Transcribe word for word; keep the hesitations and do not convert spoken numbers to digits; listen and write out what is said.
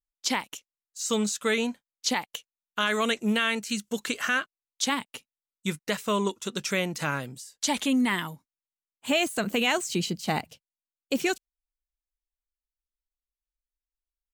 Check. Sunscreen? Check. Ironic nineties bucket hat? Check. You've defo looked at the train times. Checking now. Here's something else you should check. If you're